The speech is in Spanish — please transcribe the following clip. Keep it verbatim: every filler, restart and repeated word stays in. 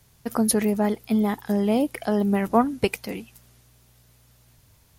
Juega con su rival en la League, el Melbourne Victory.